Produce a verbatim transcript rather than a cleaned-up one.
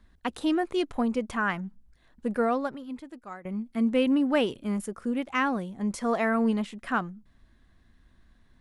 I came at the appointed time. The girl let me into the garden and bade me wait in a secluded alley until Arowhena should come.